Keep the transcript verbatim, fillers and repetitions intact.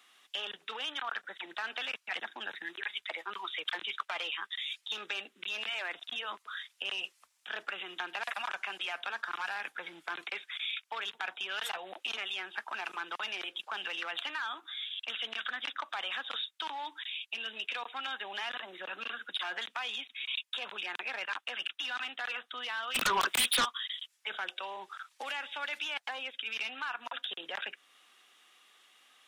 el dueño o representante legal de la Fundación Universitaria San José, Francisco Pareja, quien ven, viene de haber sido eh, representante de la Cámara, candidato a la Cámara de Representantes por el partido de la U en alianza con Armando Benedetti cuando él iba al Senado. El señor Francisco Pareja sostuvo en los micrófonos de una de las emisoras más escuchadas del país que Juliana Guerrera efectivamente había estudiado y, mejor dicho, le faltó orar sobre piedra y escribir en mármol que ella efectivamente